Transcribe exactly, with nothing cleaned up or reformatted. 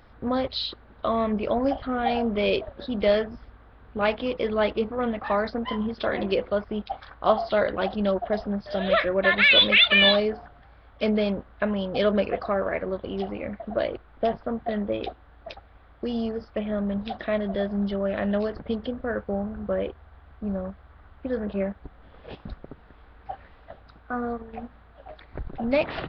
much. Um, the only time that he does like it is like if we're in the car or something, he's starting to get fussy. I'll start like, you know, pressing his stomach or whatever so it makes the noise. And then, I mean, it'll make the car ride a little easier. But that's something that we use for him, and he kind of does enjoy. I know it's pink and purple, but, you know, he doesn't care. Um, next